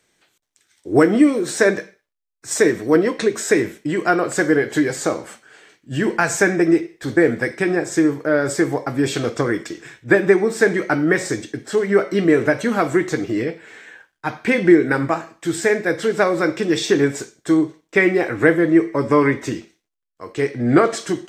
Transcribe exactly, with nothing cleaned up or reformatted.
When you send save, when you click save, you are not saving it to yourself. You are sending it to them, the Kenya Civil, uh, Civil Aviation Authority. Then they will send you a message through your email that you have written here, a pay bill number to send the three thousand Kenya shillings to Kenya Revenue Authority. Okay, not to